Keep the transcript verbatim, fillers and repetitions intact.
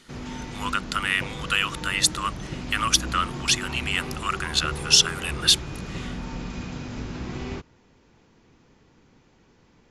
Muokattaneen muuta johtajistoa ja nostetaan uusia nimiä organisaatiossa ylemmäs.